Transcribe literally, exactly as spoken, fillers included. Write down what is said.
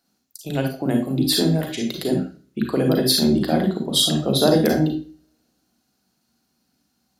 In alcune condizioni energetiche, piccole variazioni di carico possono causare grandi